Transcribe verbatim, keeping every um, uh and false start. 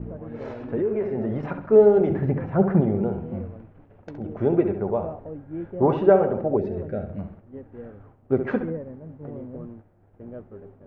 자, 여기에서 이제 이 사건이 터진 가장 큰 이유는 음. 이 구영배 대표가 이 시장을 좀 보고 있으니까 음. 우리 큐